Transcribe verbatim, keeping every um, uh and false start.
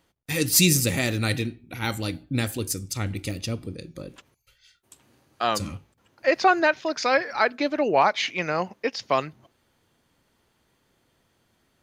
had seasons ahead, and I didn't have like Netflix at the time to catch up with it. But um, so. It's on Netflix. I I'd give it a watch. You know, it's fun.